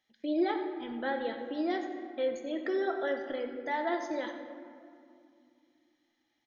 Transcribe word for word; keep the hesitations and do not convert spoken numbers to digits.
Filas en varias filas, en círculo o enfrentadas las